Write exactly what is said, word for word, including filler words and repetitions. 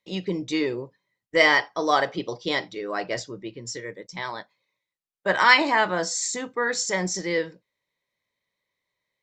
you can do that a lot of people can't do, I guess would be considered a talent. But I have a super sensitive